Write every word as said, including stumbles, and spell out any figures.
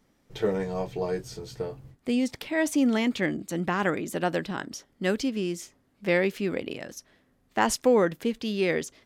turning off lights and stuff. They used kerosene lanterns and batteries at other times. No T Vs, very few radios. Fast forward fifty years,